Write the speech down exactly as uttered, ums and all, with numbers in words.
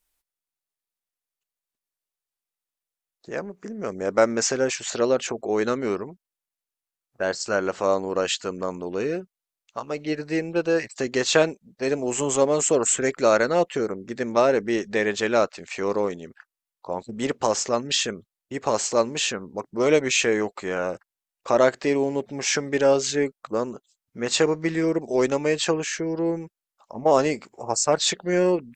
Ya ama bilmiyorum ya, ben mesela şu sıralar çok oynamıyorum. Derslerle falan uğraştığımdan dolayı. Ama girdiğimde de işte geçen dedim uzun zaman sonra sürekli arena atıyorum. Gidin bari bir dereceli atayım. Fiora oynayayım. Kanka bir paslanmışım. Bir paslanmışım. Bak böyle bir şey yok ya. Karakteri unutmuşum birazcık. Lan matchup'ı biliyorum. Oynamaya çalışıyorum. Ama hani hasar çıkmıyor.